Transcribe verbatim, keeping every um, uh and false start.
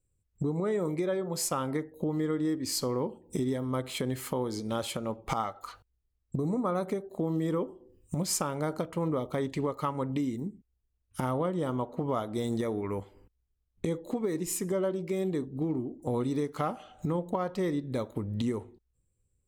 Bwe mweyongerayo musanga ekkuumiro ly'ebisolo erya Murchison Falls National Park. Bwe mumalako ekkuumiro musanga akatundu akayitibwa Kamudini awali amakubo ag'enjawulo. Ekkubo erisigala ligenda eggulu olireka n'okwata eridda ku ddyo.